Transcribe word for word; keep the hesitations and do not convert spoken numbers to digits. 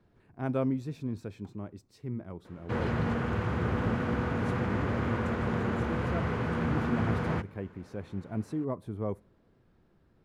And our musician in session tonight is Tim Elson. The K P sessions, and see what we're up to as well.